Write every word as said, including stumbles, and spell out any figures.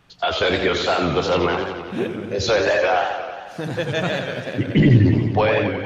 a Sergio Santos, Hernán. Eso es la edad. Pues